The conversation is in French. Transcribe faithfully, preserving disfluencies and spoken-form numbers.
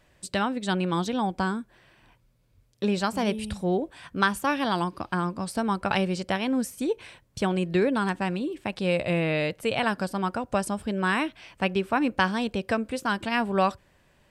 Justement, vu que j'en ai mangé longtemps, les gens ne savaient oui. plus trop. Ma sœur, elle en, elle en consomme encore. Elle est végétarienne aussi. Puis on est deux dans la famille. Fait que, euh, tu sais, elle en consomme encore poisson, fruits de mer. Fait que des fois, mes parents étaient comme plus enclins à vouloir